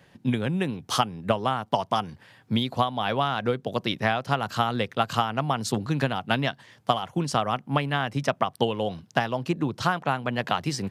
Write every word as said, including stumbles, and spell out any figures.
เหนือ หนึ่งพัน ดอลลาร์ต่อตันมีความหมายว่าโดยปกติแล้วถ้าราคาเหล็กราคาน้ำมันสูงขึ้นขนาดนั้นเนี่ยตลาดหุ้นสหรัฐไม่น่าที่จะปรับตัวลงแต่ลองคิดดูท่ามกลางบรรยากาศที่สิน